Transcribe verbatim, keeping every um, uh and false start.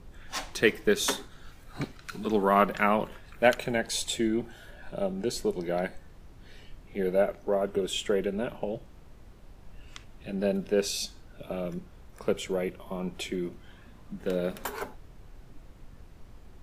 take this little rod out. That connects to um, this little guy here. That rod goes straight in that hole, and then this um, clips right onto the